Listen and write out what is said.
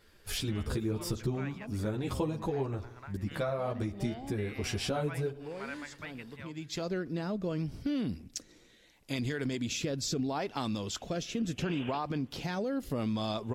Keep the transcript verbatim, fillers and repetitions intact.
שלי מתחיל להיות סתום, ואני חולה קורונה. בדיקה ביתית אוששה את זה. And here to maybe shed some light on those questions, Attorney Robin Kaller from uh,